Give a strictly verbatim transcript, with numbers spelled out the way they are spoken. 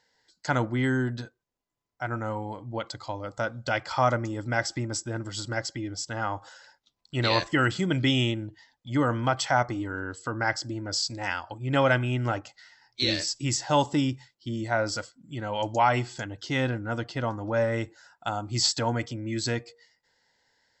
kind of weird, I don't know what to call it, that dichotomy of Max Bemis then versus Max Bemis now. You know, yeah. if you're a human being, you are much happier for Max Bemis now. You know what I mean? Like, yeah. he's he's healthy. He has a you know a wife and a kid and another kid on the way. Um, he's still making music.